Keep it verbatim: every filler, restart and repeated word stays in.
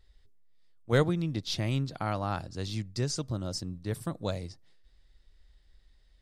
where we need to change our lives, as you discipline us in different ways,